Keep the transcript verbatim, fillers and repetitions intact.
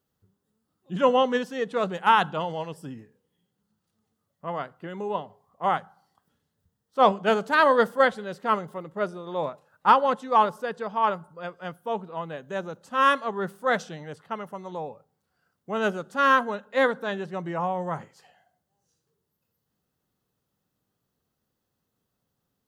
You don't want me to see it? Trust me, I don't want to see it. All right, can we move on? All right. So there's a time of refreshing that's coming from the presence of the Lord. I want you all to set your heart and, and, and focus on that. There's a time of refreshing that's coming from the Lord. When there's a time when everything is going to be all right.